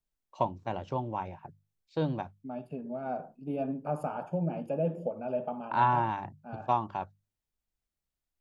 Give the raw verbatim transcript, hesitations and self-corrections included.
ของแต่ละช่วงวัยอะครับซึ่งแบบหมายถึงว่าเรียนภาษาช่วงไหนจะได้ผลอะไรประมาณอ่านั้นปะอ่าถูกต้องครับ